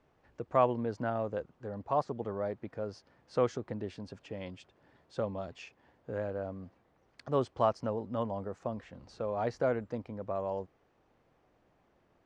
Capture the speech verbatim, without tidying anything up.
The problem is now that they're impossible to write because social conditions have changed so much that um, those plots no, no longer function. So I started thinking about all